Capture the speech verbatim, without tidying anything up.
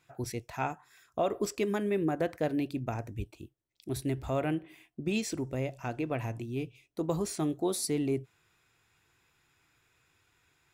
उसे था और उसके मन में मदद करने की बात भी थी। उसने फौरन बीस रुपये आगे बढ़ा दिए तो बहुत संकोच से ले